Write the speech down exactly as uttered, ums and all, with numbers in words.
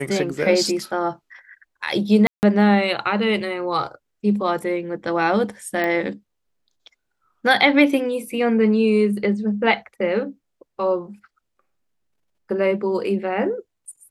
doing crazy exist. stuff. Uh, You never know. I don't know what people are doing with the world. So not everything you see on the news is reflective of global events.